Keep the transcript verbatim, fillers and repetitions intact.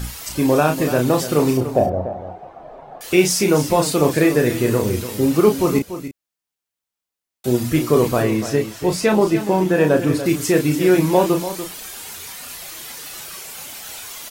stimolate dal nostro ministero. Essi non possono credere che noi, un gruppo di un piccolo paese, possiamo diffondere la giustizia di Dio in modo